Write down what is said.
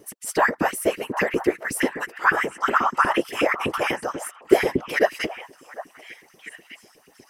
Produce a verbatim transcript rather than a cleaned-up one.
Start by saving thirty-three percent with Prime on all body care and candles. Then get a fan.